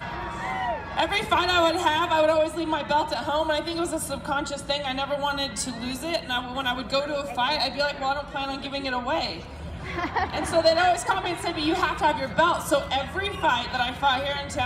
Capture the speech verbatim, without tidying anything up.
Every fight I would have, I would always leave my belt at home, and I think it was a subconscious thing. I never wanted to lose it, and I, when I would go to a fight, I'd be like, well, I don't plan on giving it away. And so they'd always call me and say, but you have to have your belt. So every fight that I fought here in town,